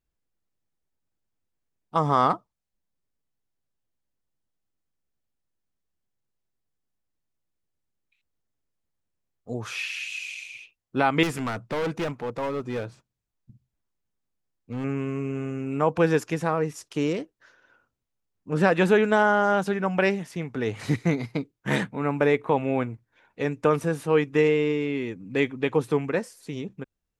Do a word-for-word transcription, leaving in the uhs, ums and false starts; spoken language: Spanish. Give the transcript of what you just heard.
Ajá. Ush. La misma, todo el tiempo, todos los días. Mm, no, pues es que, ¿sabes qué? O sea, yo soy una, soy un hombre simple, un hombre común. Entonces soy de, de, de costumbres, sí.